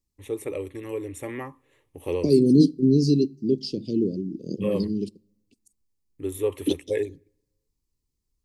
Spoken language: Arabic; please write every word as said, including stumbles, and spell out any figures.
مسلسل او اتنين هو اللي مسمع وخلاص. ايوه، نز- نزلت لوكشة حلوة ال- اه رمضان اللي فات. بالظبط، فتلاقي